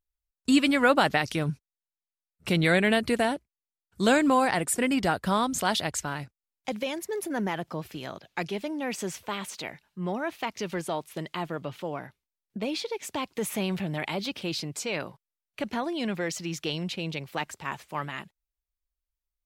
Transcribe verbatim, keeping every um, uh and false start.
Even your robot vacuum. Can your internet do that? Learn more at Xfinity.com slash XFi. Advancements in the medical field are giving nurses faster, more effective results than ever before. They should expect the same from their education, too. Capella University's game-changing FlexPath format